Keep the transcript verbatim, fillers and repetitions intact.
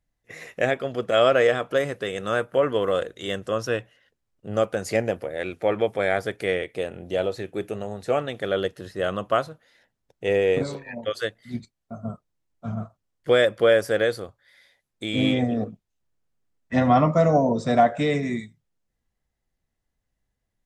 Esa computadora y esa Play se te llenó de polvo, brother. Y entonces no te encienden, pues. El polvo pues hace que, que ya los circuitos no funcionen, que la electricidad no pasa. Es- Pero, entonces ajá, ajá. puede, puede ser eso. Y Eh, hermano, pero ¿será que